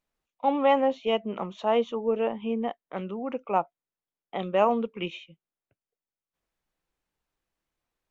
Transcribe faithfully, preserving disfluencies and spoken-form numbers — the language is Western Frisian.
Omwenners hearden om seis oere hinne in lûde klap en bellen de plysje.